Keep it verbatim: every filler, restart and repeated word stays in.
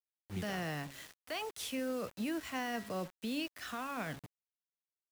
네. Thank you. You have a big heart.